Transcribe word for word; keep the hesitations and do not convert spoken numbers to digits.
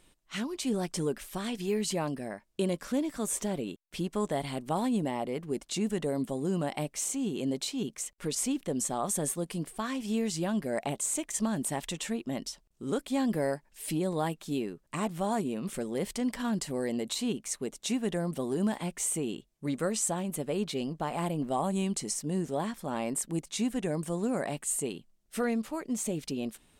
How would you like to look five years younger? In a clinical study, people that had volume added with Juvederm Voluma X C in the cheeks perceived themselves as looking five years younger at six months after treatment. Look younger, feel like you. Add volume for lift and contour in the cheeks with Juvederm Voluma X C. Reverse signs of aging by adding volume to smooth laugh lines with Juvederm Volure X C. For important safety information,